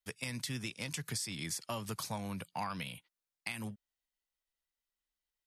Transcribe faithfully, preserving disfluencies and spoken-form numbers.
into the intricacies of the cloned army and